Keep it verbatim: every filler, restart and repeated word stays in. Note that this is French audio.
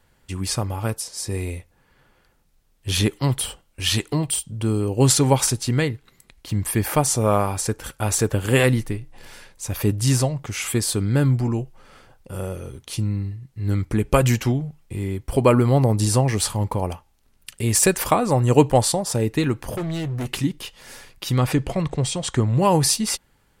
Je dis oui, ça m'arrête, c'est... J'ai honte, j'ai honte de recevoir cet email qui me fait face à cette, à cette réalité. Ça fait dix ans que je fais ce même boulot euh, qui n- ne me plaît pas du tout et probablement dans dix ans je serai encore là. Et cette phrase, en y repensant, ça a été le premier déclic qui m'a fait prendre conscience que moi aussi,